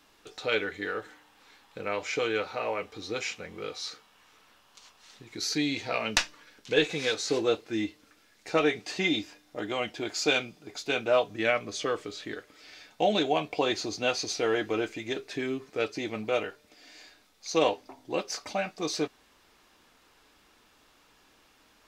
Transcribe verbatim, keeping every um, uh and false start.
tighter here, and I'll show you how I'm positioning this. You can see how I'm making it so that the cutting teeth are going to extend extend out beyond the surface here. Only one place is necessary, but if you get two, that's even better. So let's clamp this in.